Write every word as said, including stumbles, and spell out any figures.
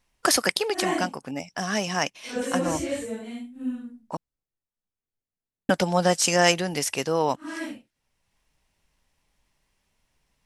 か、そっか、キムチも韓国ね。あ、はいはい。あの、難しいですよね。うん。の友達がいるんですけど、